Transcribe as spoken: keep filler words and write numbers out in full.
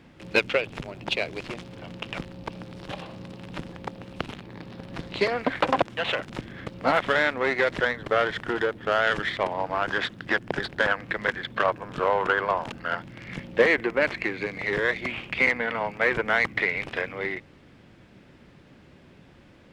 The president wanted to chat with you. Ken? Yes, sir. My friend, we got things about as screwed up as I ever saw them. I just get these damn committee's problems all day long. Now, Dave Dubinsky's in here. He came in on May the nineteenth, and we